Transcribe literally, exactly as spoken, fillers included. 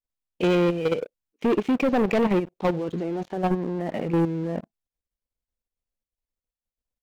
آآ في في كذا مجال هيتطوّر، زي مثلًا ال